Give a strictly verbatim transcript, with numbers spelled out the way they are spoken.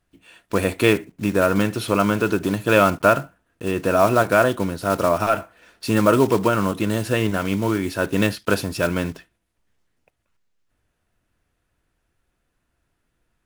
Pues es que literalmente solamente te tienes que levantar, eh, te lavas la cara y comienzas a trabajar. Sin embargo, pues bueno, no tienes ese dinamismo que quizá tienes presencialmente.